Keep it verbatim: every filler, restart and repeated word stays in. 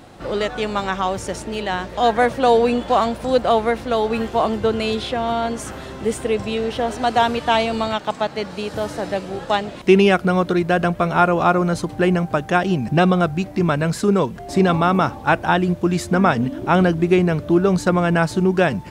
Ulit yung mga houses nila. Overflowing po ang food, overflowing po ang donations, distributions. Madami tayong mga kapatid dito sa Dagupan. Tiniyak ng otoridad ang pang-araw-araw na supply ng pagkain ng mga biktima ng sunog. Sina Mama at Aling Pulis naman ang nagbigay ng tulong sa mga nasunugan.